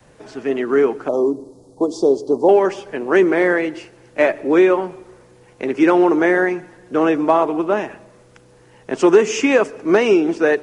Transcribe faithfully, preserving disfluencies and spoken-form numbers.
of any real code, which says divorce and remarriage at will. And if you don't want to marry, don't even bother with that. And so this shift means that